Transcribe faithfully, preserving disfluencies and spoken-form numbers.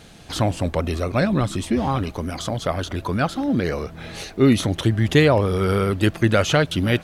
Les commerçants ne sont pas désagréables, hein, c'est sûr. Hein. Les commerçants, ça reste les commerçants, mais euh, eux, ils sont tributaires euh, des prix d'achat qu'ils mettent